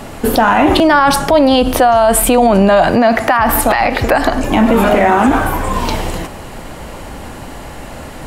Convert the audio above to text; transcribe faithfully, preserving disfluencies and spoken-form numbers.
Tina šponit si unë në, në këtë aspekt? Jam vegetariane.